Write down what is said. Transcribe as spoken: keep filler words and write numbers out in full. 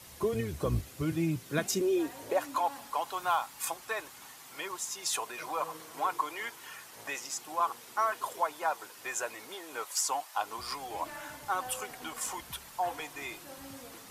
connus comme Pelé, Platini, Bergkamp, Cantona, Fontaine, mais aussi sur des joueurs moins connus, des histoires incroyables des années mille neuf cents à nos jours. Un truc de foot en B D